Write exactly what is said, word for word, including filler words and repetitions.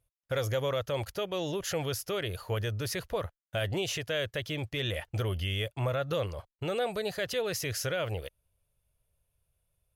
Разговор о том, кто был лучшим в истории, ходит до сих пор. Одни считают таким Пеле, другие – Марадонну. Но нам бы не хотелось их сравнивать.